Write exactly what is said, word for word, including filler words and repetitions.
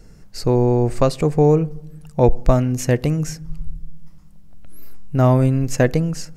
So first of all, open settings. Now in settings,